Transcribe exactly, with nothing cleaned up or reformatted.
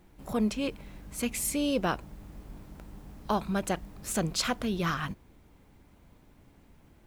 คนที่เซ็กซี่แบบออกมาจากสัญชาตญาณ